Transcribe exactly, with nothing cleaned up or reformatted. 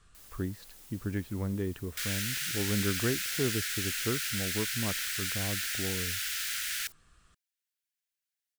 priest, he predicted one day to a friend, will render great service to the church and will work much for God's glory.